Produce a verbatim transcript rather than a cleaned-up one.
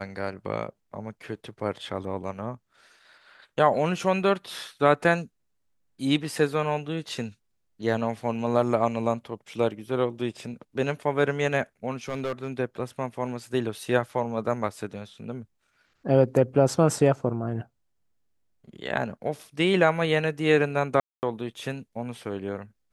galiba ama kötü parçalı olan o. Ya on üç on dört zaten iyi bir sezon olduğu için, yani o formalarla anılan topçular güzel olduğu için benim favorim yine on üç on dördün deplasman forması değil, o siyah formadan bahsediyorsun değil mi? Evet, deplasman siyah forma aynı. Yani of değil ama yine diğerinden daha iyi olduğu için onu söylüyorum.